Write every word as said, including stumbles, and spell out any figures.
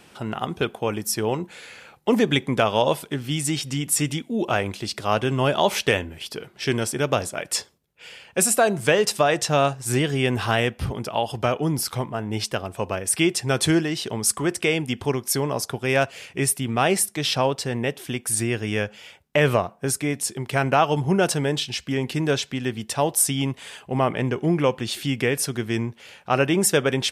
Ampelkoalition. Und wir blicken darauf, wie sich die C D U eigentlich gerade neu aufstellen möchte. Schön, dass ihr dabei seid. Es ist ein weltweiter Serienhype und auch bei uns kommt man nicht daran vorbei. Es geht natürlich um Squid Game. Die Produktion aus Korea ist die meistgeschaute Netflix-Serie ever. Es geht im Kern darum, hunderte Menschen spielen Kinderspiele wie Tauziehen, um am Ende unglaublich viel Geld zu gewinnen. Allerdings, wer bei den